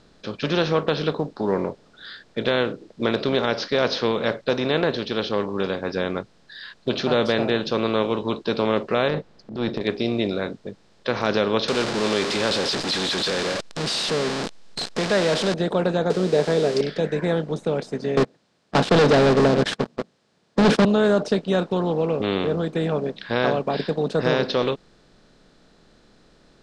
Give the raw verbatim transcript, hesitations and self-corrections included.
তো চুঁচুড়া শহরটা আসলে খুব পুরনো। এটা মানে তুমি আজকে আছো, একটা দিনে না চুঁচুড়া শহর ঘুরে দেখা যায় না। চুঁচুড়া, আচ্ছা। ব্যান্ডেল, চন্দননগর ঘুরতে তোমার প্রায় দুই থেকে তিন দিন লাগবে। এটা হাজার বছরের পুরনো ইতিহাস আছে কিছু কিছু জায়গায়। নিশ্চয়ই। এটাই আসলে, যে কয়টা জায়গা তুমি দেখাইলা এইটা দেখে আমি বুঝতে পারছি যে আসলে জায়গাগুলো অনেক সুন্দর। কিন্তু সুন্দর হয়ে যাচ্ছে, কি আর করবো বলো, হুম। বের হইতেই হবে, হ্যাঁ, আবার বাড়িতে পৌঁছাতে হ্যাঁ, হবে। চলো।